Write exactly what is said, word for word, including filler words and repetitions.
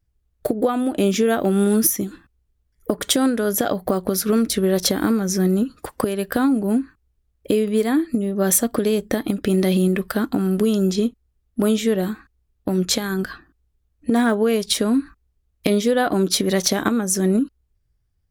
kugwamu enjura omunsi. Okucondooza okwakozirwe omu kibira kya Amazon kukwereka ngu ebibira nibibaasa kureeta empindahinduka omu bwingi bw'enjura omu kyanga. Nahabwekyo enjura omu kibira kya Amazon